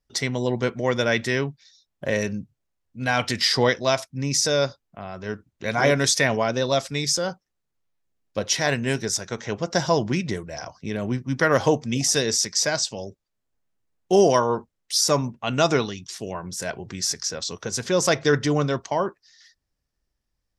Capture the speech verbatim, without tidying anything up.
team a little bit more than I do. And now Detroit left Nisa. Uh, they're and I understand why they left Nisa. But Chattanooga's like, okay, what the hell we do now? You know, we, we better hope Nisa is successful or some another league forms that will be successful, because it feels like they're doing their part.